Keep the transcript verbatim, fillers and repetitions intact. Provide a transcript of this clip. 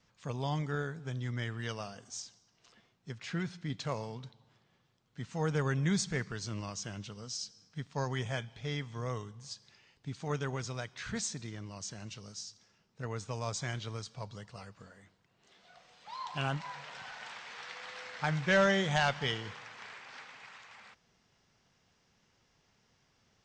for longer than you may realize. If truth be told, before there were newspapers in Los Angeles, before we had paved roads, before there was electricity in Los Angeles, there was the Los Angeles Public Library. And I'm, I'm very happy